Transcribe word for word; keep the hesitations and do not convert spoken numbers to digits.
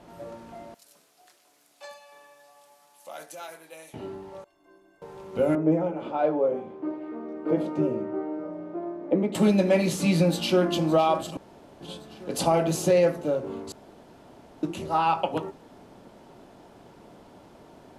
If I die today, bury me on Highway fifteen. In between the many seasons, church and Rob's. It's hard to say if the